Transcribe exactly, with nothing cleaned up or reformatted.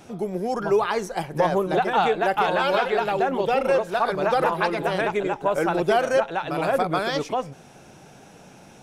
الجمهور اللي هو عايز اهداف، لكن لا لكن لا لو المدرب لا المدرب حاجه ثانيه، المدرب لا المدرب لا المهاجم يقصد